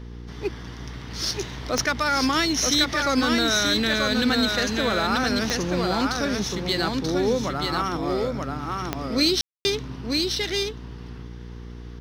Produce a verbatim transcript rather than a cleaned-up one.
Parce qu'apparemment ici, personne ne, ne, ne manifeste, ne, voilà, ne manifeste, je vous voilà, montre, je, je suis bien à peau, voilà, bien à peau, voilà. Oui, chérie, oui, chérie.